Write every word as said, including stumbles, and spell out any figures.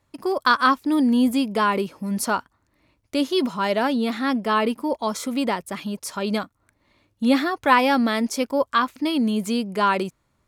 सबैको आआफ्नो निजी गाडी हुन्छ, त्यही भएर यहाँ गाडीको असुविधा चाहिँ छैन। यहाँ प्रायः मान्छेको आफ्नै निजी गाडी